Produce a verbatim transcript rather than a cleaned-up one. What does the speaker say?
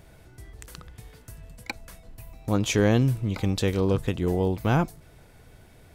Once you're in, you can take a look at your world map.